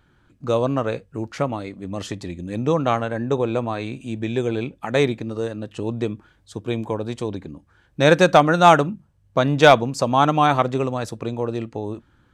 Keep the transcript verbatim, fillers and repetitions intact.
ഗവർണറെ രൂക്ഷമായി വിമർശിച്ചിരിക്കുന്നു. എന്തുകൊണ്ടാണ് രണ്ട് കൊല്ലമായി ഈ ബില്ലുകളിൽ അടയിരിക്കുന്നത് എന്ന ചോദ്യം സുപ്രീം കോടതി ചോദിക്കുന്നു. നേരത്തെ തമിഴ്നാടും പഞ്ചാബും സമാനമായ ഹർജികളുമായി സുപ്രീം കോടതിയിൽ പോയി